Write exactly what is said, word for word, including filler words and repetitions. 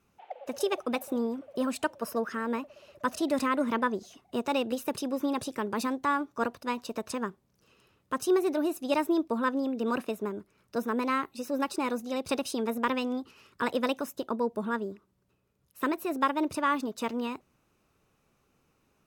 Tetřívek obecný, jehož tok posloucháme, patří do řádu hrabavých. Je tedy blízce příbuzný například bažanta, koroptve či tetřeva. Patří mezi druhy s výrazným pohlavním dimorfismem. To znamená, že jsou značné rozdíly především ve zbarvení, ale i velikosti obou pohlaví. Samec je zbarven převážně černě,